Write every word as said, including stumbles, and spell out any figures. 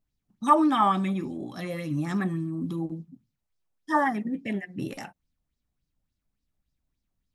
ห้องนอนมาอยู่อะไรอย่างเงี้ยมันดูใช่ไม่เป็นระเบียบ